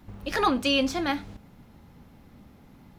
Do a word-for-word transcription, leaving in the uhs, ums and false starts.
นี่ขนมจีนใช่ไหม